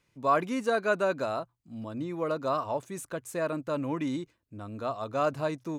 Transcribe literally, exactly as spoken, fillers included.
ಬಾಡ್ಗಿ ಜಾಗಾದಾಗ ಮನಿ ಒಳಗ ಆಫೀಸ್ ಕಟ್ಸ್ಯಾರಂತ ನೋಡಿ ನಂಗ ಅಗಾಧಾಯ್ತು.